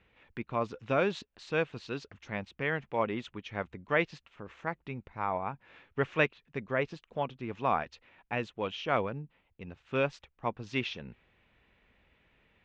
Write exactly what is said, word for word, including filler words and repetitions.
because those surfaces of transparent bodies which have the greatest refracting power reflect the greatest quantity of light, as was shown in the first proposition.